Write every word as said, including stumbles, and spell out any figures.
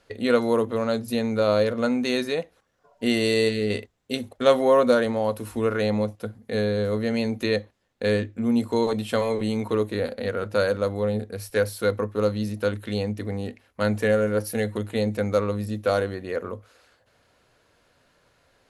Io lavoro per un'azienda irlandese e, e lavoro da remoto, full remote. Eh, ovviamente eh, l'unico, diciamo, vincolo che in realtà è il lavoro in- stesso è proprio la visita al cliente, quindi mantenere la relazione col cliente, andarlo a visitare e vederlo.